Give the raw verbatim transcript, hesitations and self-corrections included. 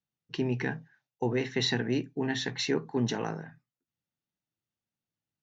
química o bé fer servir una secció congelada.